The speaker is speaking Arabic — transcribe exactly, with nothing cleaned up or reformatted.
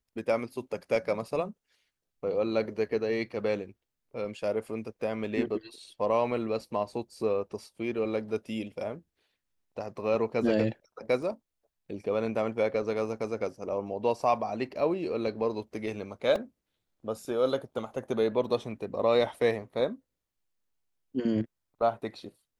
بتعمل صوت تكتكه مثلا، فيقول لك ده كده ايه كبالن. آه، مش عارف انت بتعمل ايه، مم. بدوس فرامل بسمع صوت ص- تصفير، يقول لك ده تيل، فاهم؟ انت هتغيره كذا كذا ايوه. كذا كذا، الكبالن تعمل فيها كذا كذا كذا كذا. لو الموضوع صعب عليك قوي يقول لك برضه اتجه لمكان، بس يقول لك انت محتاج تبقى ايه برضه عشان تبقى رايح فاهم فاهم، مم. رايح تكشف.